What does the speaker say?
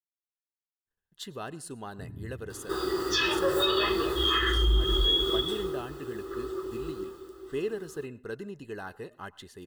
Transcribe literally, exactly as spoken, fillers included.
ஆட்சி வாரிசுமான இளவரசர் பன்னிரண்டு ஆண்டுகளுக்கு தில்லியில் பேரரசரின் பிரதிநிதிகளாக ஆட்சி செய்தார்.